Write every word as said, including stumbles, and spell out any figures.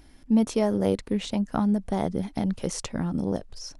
Mitya laid Grushenka on the bed and kissed her on the lips.